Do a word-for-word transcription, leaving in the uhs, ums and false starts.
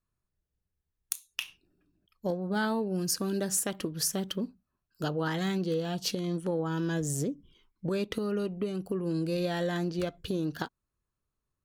Obubaawo bunsonda ssatu busatu nga bwa langi eya kyenvu ow'amazzi bwetooloddwa enkulungo eya langi ya ppinka.